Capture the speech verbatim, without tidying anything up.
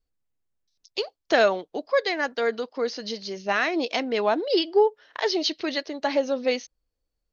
Então, o coordenador do curso de design é meu amigo. A gente podia tentar resolver isso.